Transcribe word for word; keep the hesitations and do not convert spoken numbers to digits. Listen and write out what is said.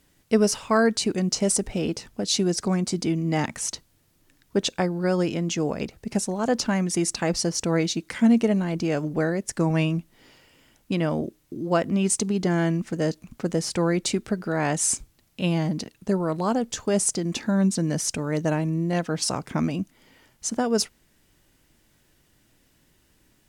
It was hard to anticipate what she was going to do next, which I really enjoyed, because a lot of times these types of stories, you kind of get an idea of where it's going, you know, what needs to be done for the for the story to progress. And there were a lot of twists and turns in this story that I never saw coming. So that was